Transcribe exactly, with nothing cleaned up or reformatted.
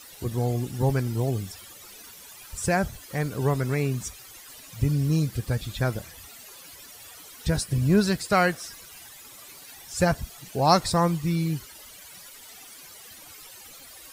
with Roman Rollins. Seth and Roman Reigns didn't need to touch each other. Just the music starts. Seth walks on the